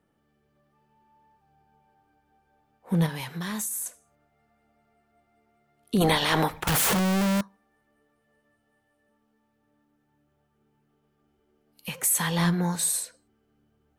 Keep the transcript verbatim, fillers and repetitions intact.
Una vez más, inhalamos profundo, exhalamos